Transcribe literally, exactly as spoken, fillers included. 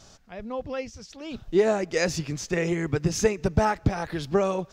I have no place to sleep. Yeah, I guess you can stay here, but this ain't the backpackers, bro.